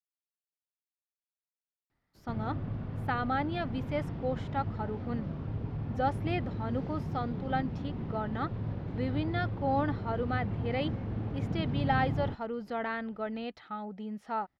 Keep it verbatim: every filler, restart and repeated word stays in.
सँग सामान्य विशेष कोष्ठकहरू हुन् जसले धनुको सन्तुलन ठिक गर्न विभिन्न कोणहरूमा धेरै स्टेबिलाइजरहरू जडान गर्ने ठाउँ दिन्छ।